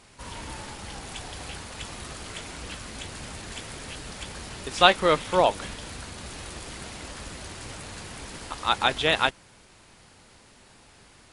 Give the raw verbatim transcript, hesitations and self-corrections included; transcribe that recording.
It's like we're a frog. I, I, I